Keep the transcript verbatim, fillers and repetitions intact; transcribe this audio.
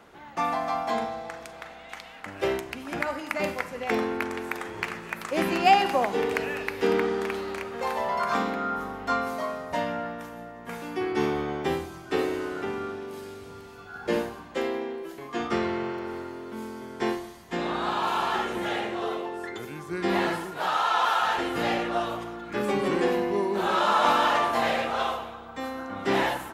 Do you know he's able today? Is he able?